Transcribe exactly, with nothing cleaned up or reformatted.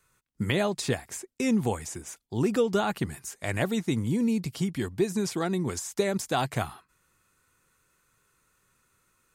Mail checks, invoices, legal documents, and everything you need to keep your business running with Stamps dot com.